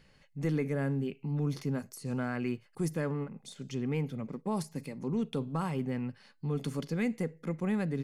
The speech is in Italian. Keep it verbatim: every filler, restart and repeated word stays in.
delle grandi multinazionali. Questo è un suggerimento, una proposta che ha voluto Biden molto fortemente. Proponeva